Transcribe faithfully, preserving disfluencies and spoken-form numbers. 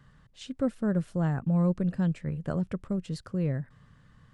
She preferred a flat, more open country that left approaches clear.